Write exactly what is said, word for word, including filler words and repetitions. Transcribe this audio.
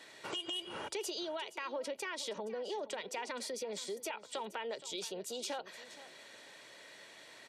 这起意外，大货车驾驶红灯右转，加上视线死角，撞翻了直行机车。